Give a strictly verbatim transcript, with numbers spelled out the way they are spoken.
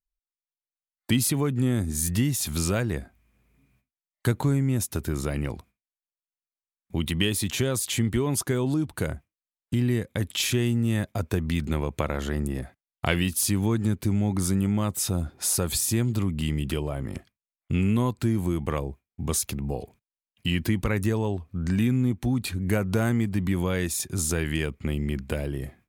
Ты сегодня здесь, в зале? Какое место ты занял? У тебя сейчас чемпионская улыбка или отчаяние от обидного поражения? А ведь сегодня ты мог заниматься совсем другими делами. Но ты выбрал баскетбол. И ты проделал длинный путь, годами добиваясь заветной медали.